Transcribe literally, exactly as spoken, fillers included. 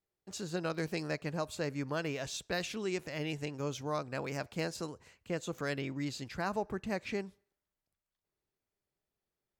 This is another thing that can help save you money, especially if anything goes wrong. Now, we have cancel cancel for any reason travel protection.